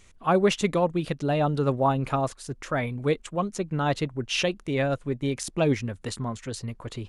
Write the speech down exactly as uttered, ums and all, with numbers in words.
I wish to God we could lay under the wine casks a train which, once ignited, would shake the earth with the explosion of this monstrous iniquity.